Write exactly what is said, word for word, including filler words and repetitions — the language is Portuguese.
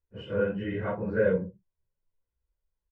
A história de Rapunzel.